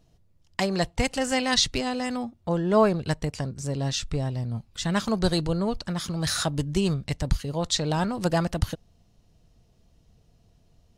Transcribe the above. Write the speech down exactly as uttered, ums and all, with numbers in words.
האם לתת לזה להשפיע עלינו, או לא לתת לזה להשפיע עלינו. כשאנחנו בריבונות, אנחנו מכבדים את הבחירות שלנו, וגם את הבחירות.